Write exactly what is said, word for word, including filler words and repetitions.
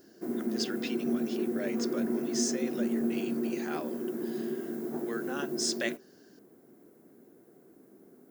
I'm just repeating what he writes, but when we say, let your name be hallowed, we're not spec